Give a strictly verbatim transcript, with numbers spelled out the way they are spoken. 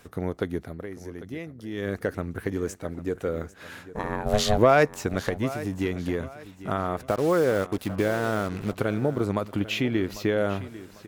Только мы в итоге там рейзили деньги, как нам приходилось там где-то выживать, находить эти деньги. А второе, у тебя натуральным образом отключили все